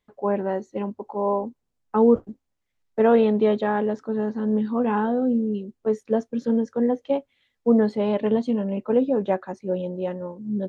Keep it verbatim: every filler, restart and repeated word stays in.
acuerdas, era un poco aburrido, pero hoy en día ya las cosas han mejorado y pues las personas con las que uno se relaciona en el colegio ya casi hoy en día no, no